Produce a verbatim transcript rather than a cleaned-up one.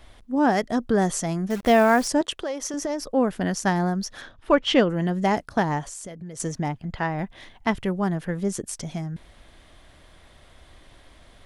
What a blessing that there are such places as orphan asylums for children of that class, said Missus McIntyre, after one of her visits to him.